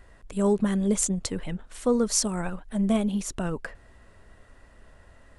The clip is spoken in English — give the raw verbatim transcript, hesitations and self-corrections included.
The old man listened to him, full of sorrow, and then he spoke.